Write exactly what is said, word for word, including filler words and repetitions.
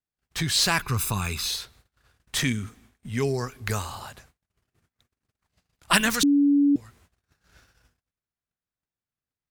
to sacrifice to your God. I never